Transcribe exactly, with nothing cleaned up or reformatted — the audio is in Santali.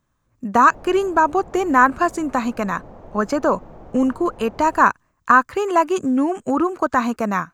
ᱫᱟᱜ ᱠᱤᱨᱤᱧ ᱵᱟᱵᱚᱫ ᱛᱮ ᱱᱟᱨᱵᱷᱟᱥ ᱤᱧ ᱛᱟᱦᱮᱸ ᱠᱟᱱᱟ ᱚᱡᱮ ᱫᱚ ᱩᱱᱠᱩ ᱮᱴᱟᱜᱟᱜ ᱟᱹᱠᱷᱨᱤᱧ ᱞᱟᱹᱜᱤᱫ ᱧᱩᱢ ᱩᱨᱩᱢ ᱠᱚ ᱛᱟᱦᱮᱸ ᱠᱟᱱᱟ ᱾